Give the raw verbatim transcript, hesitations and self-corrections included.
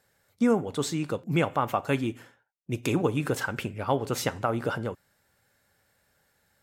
因为我就是一个没有办法可以你给我一个产品，然后我就想到一个很有